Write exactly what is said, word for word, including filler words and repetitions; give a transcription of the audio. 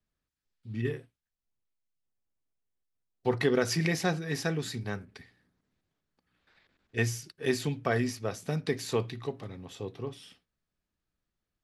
Bien, porque Brasil es, a- es alucinante. Es, es un país bastante exótico para nosotros.